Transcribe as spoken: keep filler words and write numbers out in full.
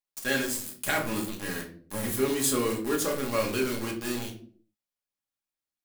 then it's capitalism there. You feel me? So if we're talking about living within